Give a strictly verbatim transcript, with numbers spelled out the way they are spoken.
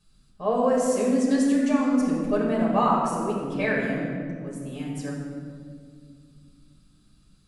Oh, as soon as Mister Jones can put him in a box so we can carry him, was the answer.